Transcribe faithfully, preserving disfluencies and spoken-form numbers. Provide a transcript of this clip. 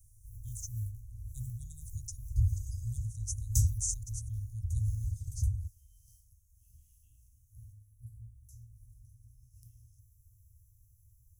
After all, in a woman of her temperament, none of these things would satisfy her inner needs.